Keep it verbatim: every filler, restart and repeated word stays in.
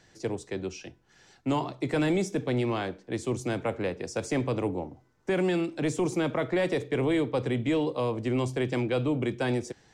русской души. Но экономисты понимают ресурсное проклятие совсем по-другому. Термин «ресурсное проклятие» впервые употребил в девяносто третьем году британец